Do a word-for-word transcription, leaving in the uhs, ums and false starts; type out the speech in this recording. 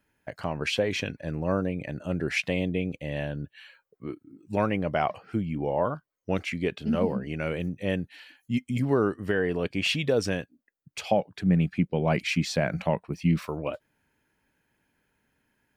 that conversation and learning and understanding and learning about who you are once you get to know mm-hmm. her, you know, and, and you, you were very lucky. She doesn't talk to many people like she sat and talked with you for what?